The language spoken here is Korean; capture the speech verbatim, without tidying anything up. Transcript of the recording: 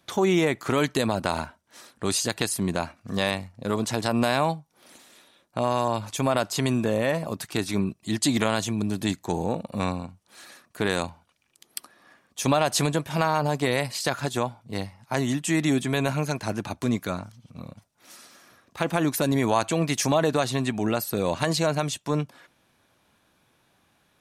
토이의 그럴 때마다로 시작했습니다. 예, 여러분 잘 잤나요? 어, 주말 아침인데 어떻게 지금 일찍 일어나신 분들도 있고 어, 그래요. 주말 아침은 좀 편안하게 시작하죠. 예, 아니 일주일이 요즘에는 항상 다들 바쁘니까. 어. 팔팔육사 님이 와 쫑디 주말에도 하시는지 몰랐어요. 한 시간 삼십 분